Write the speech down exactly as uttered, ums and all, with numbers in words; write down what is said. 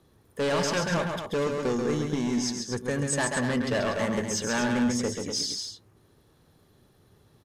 They also helped build the levees within Sacramento and its surrounding cities.